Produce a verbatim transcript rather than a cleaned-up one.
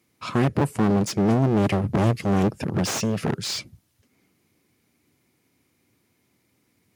high-performance millimeter wavelength receivers.